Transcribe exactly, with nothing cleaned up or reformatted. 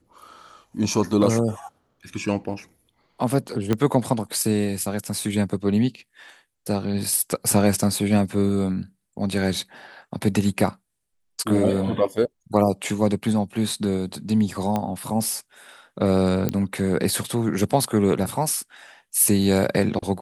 une chose de la chose. Euh, Qu'est-ce que tu en penses? En fait, je peux comprendre que c'est, ça reste un sujet un peu polémique. Ça reste, ça reste un sujet un peu, euh, comment dirais-je, un peu délicat. Parce Ouais, que, tout à fait. voilà, tu vois de plus en plus de, de- d'immigrants en France. Euh, donc, euh, et surtout, je pense que le- la France, c'est, euh, elle regroupe